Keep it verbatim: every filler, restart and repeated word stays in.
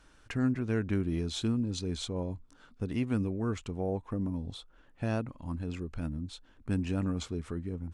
turned to their duty as soon as they saw that even the worst of all criminals had, on his repentance, been generously forgiven.